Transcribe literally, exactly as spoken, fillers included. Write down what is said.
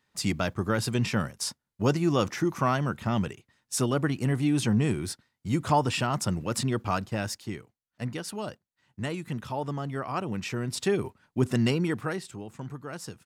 To you by Progressive Insurance. Whether you love true crime or comedy, celebrity interviews or news, you call the shots on what's in your podcast queue. And guess what? Now you can call them on your auto insurance too with the Name Your Price tool from Progressive.